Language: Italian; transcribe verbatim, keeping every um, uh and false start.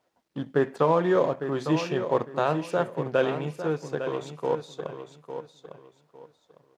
Il petrolio acquisisce importanza fin dall'inizio del secolo scorso.